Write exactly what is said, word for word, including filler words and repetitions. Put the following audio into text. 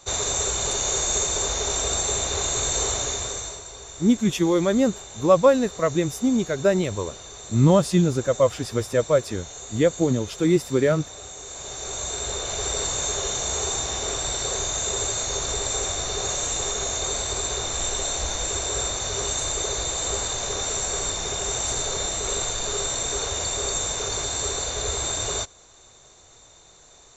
Ни ключевой момент, глобальных проблем с ним никогда не было. Но, сильно закопавшись в остеопатию, я понял, что есть вариант.